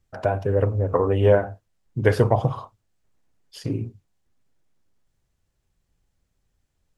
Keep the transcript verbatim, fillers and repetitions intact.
bastante verme mi rodilla de ese modo. Sí,